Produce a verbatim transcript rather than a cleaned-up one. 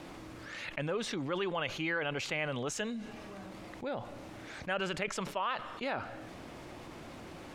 And those who really want to hear and understand and listen will. Now, does it take some thought? Yeah.